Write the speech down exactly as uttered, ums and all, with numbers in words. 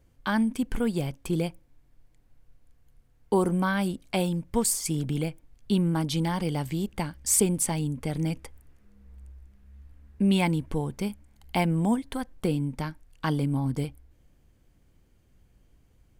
Antiproiettile. Ormai è impossibile immaginare la vita senza internet. Mia nipote è molto attenta alle mode.